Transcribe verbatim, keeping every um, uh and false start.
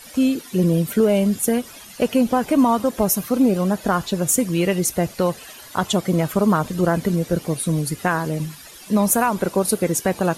le mie influenze e che in qualche modo possa fornire una traccia da seguire rispetto a ciò che mi ha formato durante il mio percorso musicale. Non sarà un percorso che rispetta la